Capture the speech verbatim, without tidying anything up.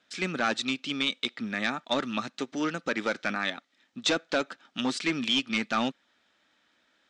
मुस्लिम राजनीति में एक नया और महत्वपूर्ण परिवर्तन आया। जब तक मुस्लिम लीग नेताओं